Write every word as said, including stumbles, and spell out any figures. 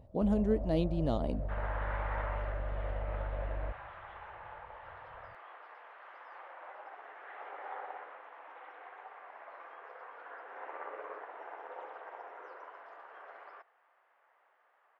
one hundred ninety-nine.